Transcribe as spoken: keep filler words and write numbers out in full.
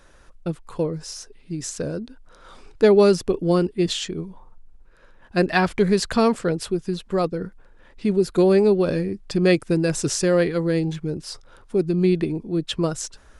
Of course, he said, there was but one issue. And after his conference with his brother, he was going away to make the necessary arrangements for the meeting which must